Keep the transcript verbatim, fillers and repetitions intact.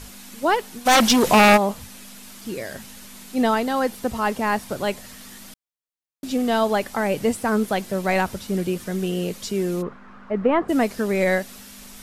what led you all here? You know, I know it's the podcast, but like, did you know, like, all right, this sounds like the right opportunity for me to advance in my career,